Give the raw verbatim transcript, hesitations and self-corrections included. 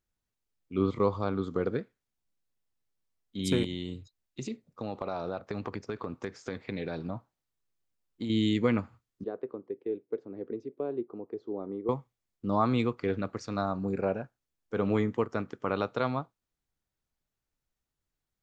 luz roja, luz verde. Sí, Y, y sí, como para darte un poquito de contexto en general, ¿no? Y bueno, ya te conté que el personaje principal y como que su amigo, no amigo, que es una persona muy rara, pero muy importante para la trama,